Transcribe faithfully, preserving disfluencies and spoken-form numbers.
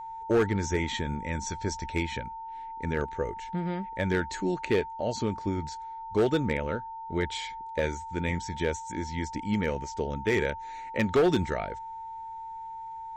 organization and sophistication in their approach. Mm-hmm. And their toolkit also includes Golden Mailer, which, as the name suggests, is used to email the stolen data, and Golden Drive,